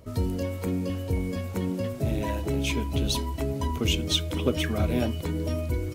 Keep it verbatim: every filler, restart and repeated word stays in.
and it should just push its clips right in.